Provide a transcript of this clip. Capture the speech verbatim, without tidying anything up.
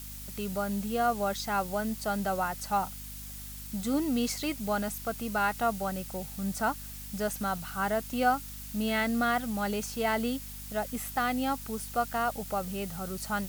कटिबन्धीय वर्षावन चन्दवा छ, जुन मिश्रित वनस्पतिबाट बनेको हुन्छ जसमा भारतीय, म्यानमार, मलेसियाली र स्थानीय पुष्पका उपभेदहरू छन्।